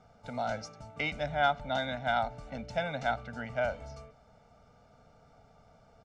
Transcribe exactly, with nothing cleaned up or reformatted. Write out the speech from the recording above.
optimized eight and a half, nine and a half, and ten and a half degree heads.